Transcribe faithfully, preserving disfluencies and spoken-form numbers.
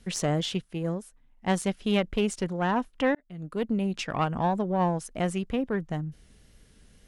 says she feels as if he had pasted laughter and good nature on all the walls as he papered them.